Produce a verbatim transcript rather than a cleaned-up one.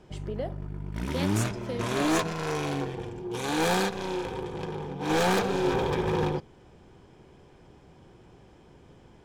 Spiele. Jetzt Film lassen.